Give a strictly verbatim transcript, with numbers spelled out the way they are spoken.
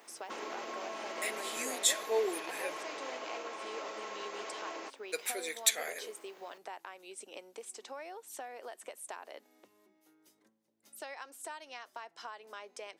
Sweat, I'll go ahead and, and huge hole have doing a review on the Miyumi Type three the project wand, tile, which is the wand that I'm using in this tutorial. So let's get started. So I'm starting out by parting my damp